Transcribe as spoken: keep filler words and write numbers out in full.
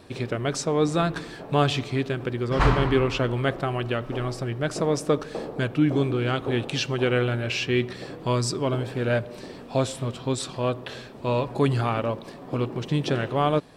Egyik héten megszavazzák, másik héten pedig az Alkotmánybíróságon megtámadják ugyanazt, amit megszavaztak, mert úgy gondolják, hogy egy kis magyar ellenesség az valamiféle hasznot hozhat a konyhára, holott most nincsenek válasz.